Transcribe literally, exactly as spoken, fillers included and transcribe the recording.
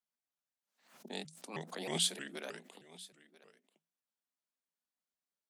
えっと、なんかよん種類ぐらい。